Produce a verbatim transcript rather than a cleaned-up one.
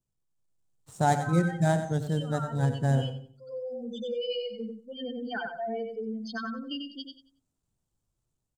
साकेत खान प्रशस्त रत्नाकर। तो मुझे बिल्कुल नहीं आता है, तो मैं चाहूंगी कि